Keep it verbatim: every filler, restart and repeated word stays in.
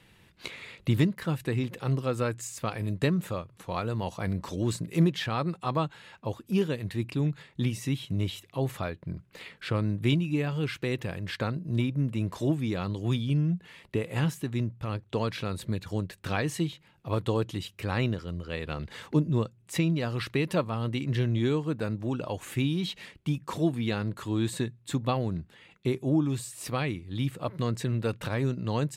Die Windkraft erhielt andererseits zwar einen Dämpfer, vor allem auch einen großen Imageschaden, aber auch ihre Entwicklung ließ sich nicht aufhalten. Schon wenige Jahre später entstand neben den Grovian-Ruinen der erste Windpark Deutschlands mit rund dreißig, aber deutlich kleineren Rädern. Und nur zehn Jahre später waren die Ingenieure dann wohl auch fähig, die Grovian-Größe zu bauen. Aeolus zwei lief ab neunzehnhundertdreiundneunzig